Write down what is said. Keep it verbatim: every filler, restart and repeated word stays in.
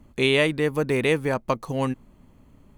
ਏ ਆਈ ਦੇ ਵਧੇਰੇ ਵਿਆਪਕ ਹੋਣ